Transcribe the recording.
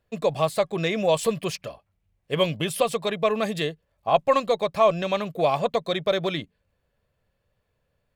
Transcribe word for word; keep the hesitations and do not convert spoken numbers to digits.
ଙ୍କ ଭାଷାକୁ ନେଇ ମୁଁ ଅସନ୍ତୁଷ୍ଟ, ଏବଂ ବିଶ୍ୱାସ କରିପାରୁ ନାହିଁ ଯେ ଆପଣଙ୍କ କଥା ଅନ୍ୟମାନଙ୍କୁ ଆହତ କରିପାରେ ବୋଲି।